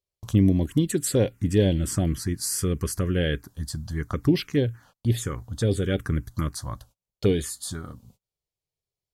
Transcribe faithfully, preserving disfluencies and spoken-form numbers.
к нему магнитится, идеально сам сопоставляет эти две катушки, и все, у тебя зарядка на пятнадцать ватт. То есть